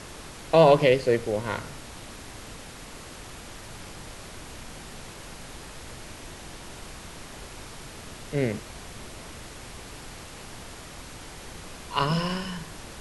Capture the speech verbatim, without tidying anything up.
哦 ，OK， 水果哈。嗯。啊